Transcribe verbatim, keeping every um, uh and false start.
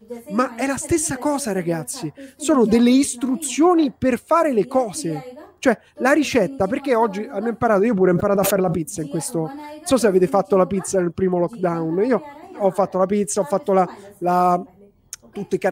Ma è la stessa cosa, ragazzi. Sono delle istruzioni per fare le cose. Cioè, la ricetta, perché oggi hanno imparato, io pure ho imparato a fare la pizza in questo... Non so se avete fatto la pizza nel primo lockdown. Io ho fatto la pizza, ho fatto la... la tutti i